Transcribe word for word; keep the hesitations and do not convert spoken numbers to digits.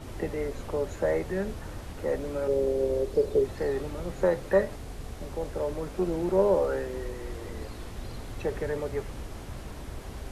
tedesco Seidel, che è il numero, il numero sette, incontro molto duro e cercheremo di